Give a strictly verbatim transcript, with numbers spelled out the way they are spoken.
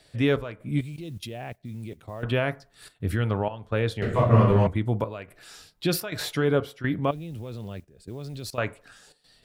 idea of like you can get jacked, you can get carjacked if you're in the wrong place and you're fucking with the wrong people. But like, just like straight up street muggings wasn't like this. It wasn't just like